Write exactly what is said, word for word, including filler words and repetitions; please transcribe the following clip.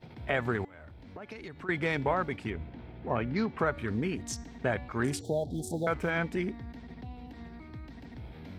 everywhere, like at your pregame barbecue. While you prep your meats, that grease trap you forgot to empty